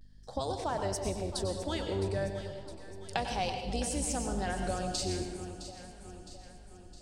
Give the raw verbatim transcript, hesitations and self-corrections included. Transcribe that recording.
qualify those people to a point where we go, okay, this is someone that I'm going to